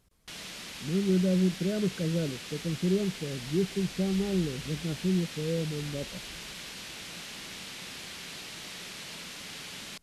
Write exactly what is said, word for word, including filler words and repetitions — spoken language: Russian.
Мы бы даже прямо сказали, что конференция дисфункциональна в отношении своего мандата.